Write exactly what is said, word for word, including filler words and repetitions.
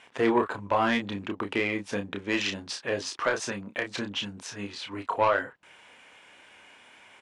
They were combined into brigades and divisions as pressing exigencies required.